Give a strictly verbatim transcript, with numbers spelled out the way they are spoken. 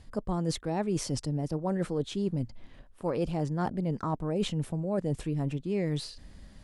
look upon this gravity system as a wonderful achievement, for it has not been in operation for more than three hundred years.